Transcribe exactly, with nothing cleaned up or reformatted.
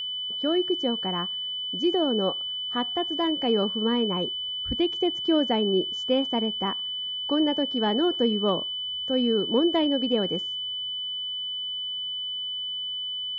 教育庁から児童の発達段階を踏まえない不適切教材に指定されたこんな時はノーと言おうという問題のビデオです。